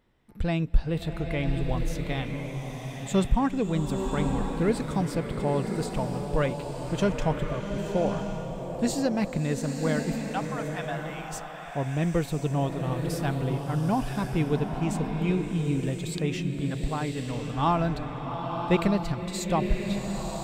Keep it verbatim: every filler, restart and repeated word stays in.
playing political games once again. So as part of the Windsor framework, there is a concept called the Stormont Break, which I've talked about before. This is a mechanism where if a number of M L As or members of the Northern Ireland Assembly are not happy with a piece of new E U legislation being applied in Northern Ireland, they can attempt to stop it.